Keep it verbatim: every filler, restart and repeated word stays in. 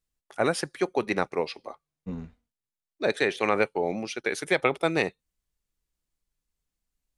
αλλά σε πιο κοντινά πρόσωπα. Mm. Ναι, ξέρεις, τον αδερφό μου, σε, σε τέτοια πράγματα ναι.